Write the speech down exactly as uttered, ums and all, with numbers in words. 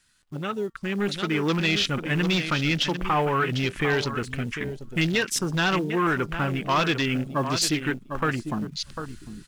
Another clamors for the elimination of enemy financial power in the affairs of this country, and yet says not a word upon the auditing of the secret party funds.